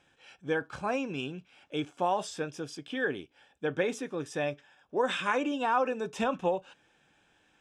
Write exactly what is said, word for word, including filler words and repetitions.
They're claiming a false sense of security. They're basically saying, we're hiding out in the temple